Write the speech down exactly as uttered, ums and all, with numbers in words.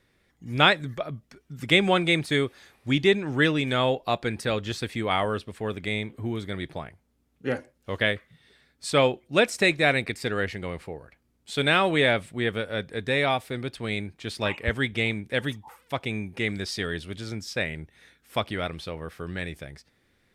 Night, the game one, game two, we didn't really know up until just a few hours before the game who was going to be playing. Yeah. Okay. So let's take that in consideration going forward. So now we have we have a, a day off in between, just like every game, every fucking game this series, which is insane. Fuck you, Adam Silver, for many things.